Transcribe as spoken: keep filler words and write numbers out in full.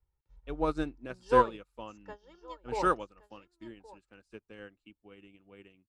it wasn't necessarily a fun. I'm sure it wasn't a fun experience to just kind of sit there and keep waiting and waiting.